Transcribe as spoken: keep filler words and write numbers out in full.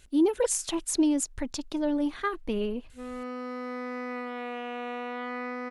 You never strikes me as particularly happy.